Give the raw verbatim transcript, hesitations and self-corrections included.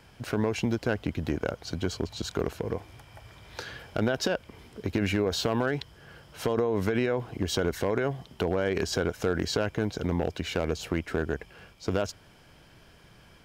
For motion detect, you could do that. So just let's just go to photo. And that's it. It gives you a summary. Photo or video, you're set at photo. Delay is set at thirty seconds, and the multi-shot is three triggered. So that's